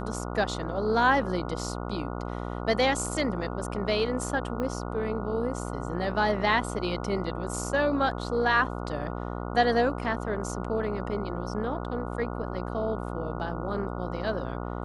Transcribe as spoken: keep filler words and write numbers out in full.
discussion or lively dispute, but their sentiment was conveyed in such whispering voices, and their vivacity attended with so much laughter, that although Catherine's supporting opinion was not unfrequently called for by one or the other,